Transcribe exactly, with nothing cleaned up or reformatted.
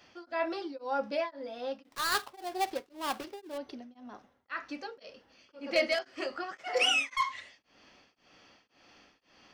Um lugar melhor, bem alegre. A coreografia. Tem um A bem grandão aqui na minha mão. Aqui também. Entendeu? Eu coloquei.